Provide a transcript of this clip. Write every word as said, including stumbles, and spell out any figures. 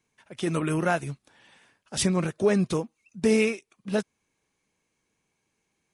aquí en W Radio, haciendo un recuento de las